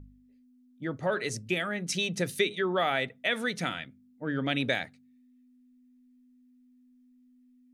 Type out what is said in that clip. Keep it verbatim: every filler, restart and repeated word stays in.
Your part is guaranteed to fit your ride every time, or your money back.